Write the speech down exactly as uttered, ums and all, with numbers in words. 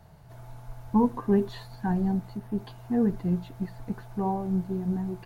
Oak Ridge Scientific Heritage is exploring the Americas.